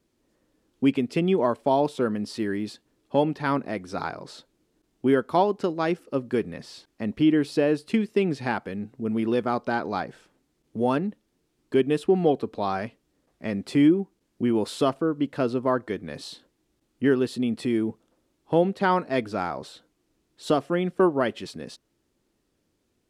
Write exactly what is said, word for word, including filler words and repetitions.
We continue our fall sermon series, Hometown Exiles. We are called to life of goodness, and Peter says two things happen when we live out that life. One, goodness will multiply, and two, we will suffer because of our goodness. You're listening to Hometown Exiles, Suffering for Righteousness.